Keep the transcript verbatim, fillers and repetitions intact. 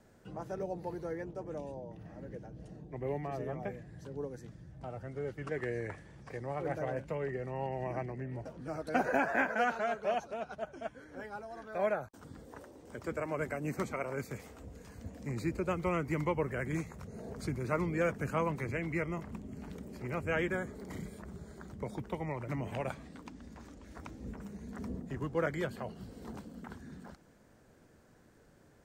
Va a hacer luego un poquito de viento, pero a ver qué tal. ¿Nos vemos más sí, adelante? Vale, seguro que sí. A la gente decirle que, que no haga caso a esto y que no hagan lo mismo. No, que no, venga, luego nos vemos. Ahora, este tramo de Cañizo se agradece. Insisto tanto en el tiempo porque aquí, si te sale un día despejado, aunque sea invierno, si no hace aire, pues justo como lo tenemos ahora. Y voy por aquí asado.